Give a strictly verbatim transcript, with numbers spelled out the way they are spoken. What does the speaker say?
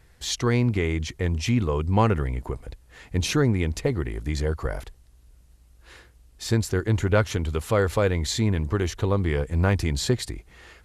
strain gauge, and G-load monitoring equipment, ensuring the integrity of these aircraft. Since their introduction to the firefighting scene in British Columbia in nineteen sixty,